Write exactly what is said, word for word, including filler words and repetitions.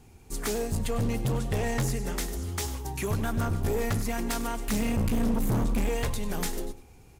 Crazy journey to dance now. Ukiona mapenzi yana makeke, forget now.